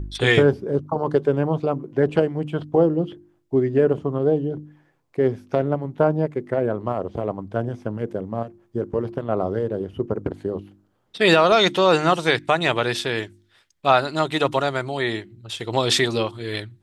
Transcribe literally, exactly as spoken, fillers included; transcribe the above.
Sí, Entonces es como que tenemos la... De hecho hay muchos pueblos, Cudillero es uno de ellos, que está en la montaña que cae al mar. O sea, la montaña se mete al mar y el pueblo está en la ladera y es súper precioso. sí, la verdad que todo el norte de España parece... Ah, no, no quiero ponerme muy, no sé cómo decirlo, eh,